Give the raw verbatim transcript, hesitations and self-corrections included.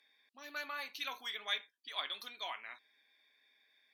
ไม่ไม่ไม่ที่เราคุยกันไว้พี่อ๋อยต้องขึ้นก่อนนะ